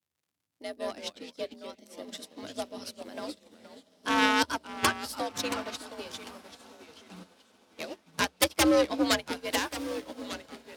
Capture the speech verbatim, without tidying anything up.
nebo ještě jedno, a teď si nemůžu vzpomenout, za boha vzpomenout. A, a pak z toho přímo do studia. Jo? A teďka mluvím o humanitních vědách.